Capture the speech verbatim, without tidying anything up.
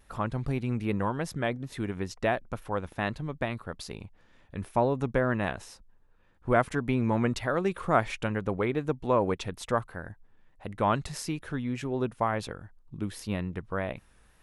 contemplating the enormous magnitude of his debt before the phantom of bankruptcy, and followed the Baroness, who, after being momentarily crushed under the weight of the blow which had struck her, had gone to seek her usual adviser, Lucien Debray.